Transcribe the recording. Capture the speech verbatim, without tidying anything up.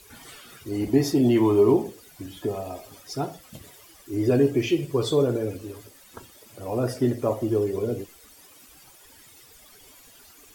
et ils baissaient le niveau de l'eau jusqu'à ça, et ils allaient pêcher du poisson à la mer. Alors là, c'était une partie de rigolade.